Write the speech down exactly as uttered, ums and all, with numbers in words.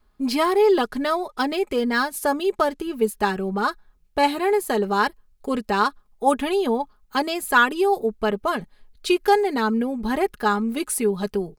જ્યારે લખનઉ અને તેના સમીપર્તી વિસ્તારોમાં પહેરણ સલવાર, કુર્તા, ઓઢણીઓ અને સાડીઓ ઉપર પણ ચિકન નામનું ભરતકામ વિકસ્યું હતું.